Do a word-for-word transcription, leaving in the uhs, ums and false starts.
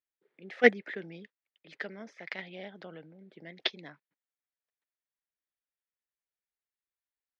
Une fois diplômé, il commence sa carrière dans le monde du mannequinat.